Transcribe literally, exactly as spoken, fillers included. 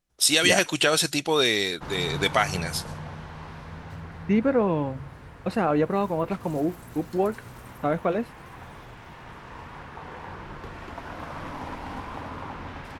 Sí habías Ya. escuchado ese tipo de, de, de páginas. Sí, pero, o sea, había probado con otras como Up- Upwork, ¿sabes cuál es?